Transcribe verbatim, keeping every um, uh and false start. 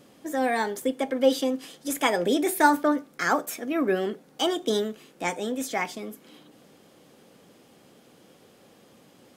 or um, sleep deprivation, you just gotta leave the cell phone out of your room, anything that's any distractions,